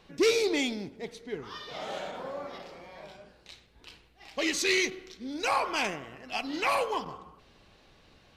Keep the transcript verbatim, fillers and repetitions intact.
redeeming experience. For you see, no man or no woman